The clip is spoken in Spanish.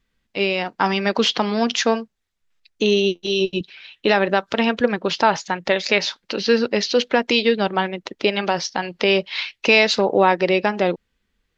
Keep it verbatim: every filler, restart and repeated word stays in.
Eh, a mí me gusta mucho y, y, y la verdad, por ejemplo, me gusta bastante el queso. Entonces, estos platillos normalmente tienen bastante queso o agregan de